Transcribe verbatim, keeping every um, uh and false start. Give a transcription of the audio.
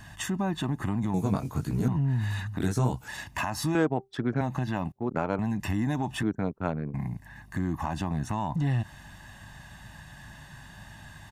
출발점이 그런 경우가 많거든요. 음. 그래서 다수의 법칙을 생각하지 않고 나라는 개인의 법칙을 생각하는 그 과정에서 예.